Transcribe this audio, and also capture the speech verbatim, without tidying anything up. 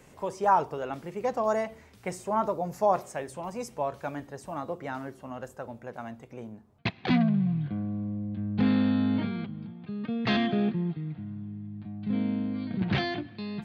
così alto dell'amplificatore che suonato con forza il suono si sporca, mentre suonato piano il suono resta completamente clean.